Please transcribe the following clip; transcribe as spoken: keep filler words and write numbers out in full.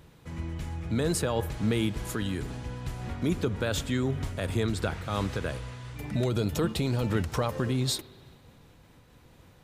Men's health made for you. Meet the best you at hims dot com today. More than thirteen hundred properties,